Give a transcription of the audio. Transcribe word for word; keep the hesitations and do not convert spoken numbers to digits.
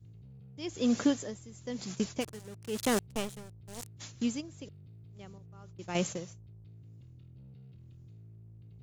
This includes a system to detect the location of casualties using signals from their mobile devices.